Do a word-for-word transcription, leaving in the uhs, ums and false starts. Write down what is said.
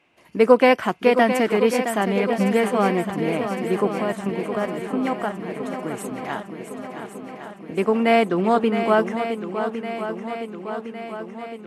미국의 각계 단체들이 십삼 일 공개 소환을 통해 미국과 중국 간 협력 강화를 촉구 있습니다. 미국 내 농업인과